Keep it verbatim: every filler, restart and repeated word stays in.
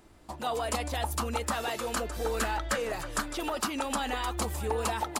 nga wada chas muneta bali omukoola era kimo kino mwana akufyola